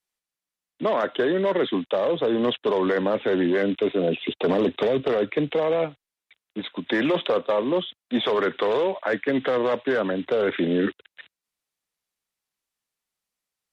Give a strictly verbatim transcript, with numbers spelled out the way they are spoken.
No, aquí hay unos resultados, hay unos problemas evidentes en el sistema electoral, pero hay que entrar a discutirlos, tratarlos y sobre todo hay que entrar rápidamente a definir